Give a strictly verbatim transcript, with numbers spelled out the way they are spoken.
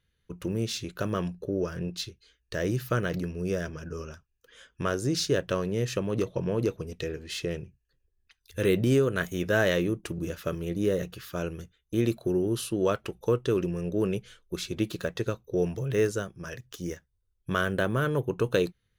utumishi kama mkuu wa nchi, taifa na jumuiya ya madola. Mazishi yataonyeshwa moja kwa moja kwenye televisheni, redio na idhaa ya YouTube ya familia ya kifalme ili kuruhusu watu kote ulimwenguni kushiriki katika kuomboleza malkia. Maandamano kutoka